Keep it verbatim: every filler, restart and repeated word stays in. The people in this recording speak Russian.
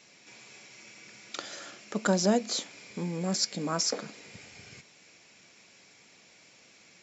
показать маски маска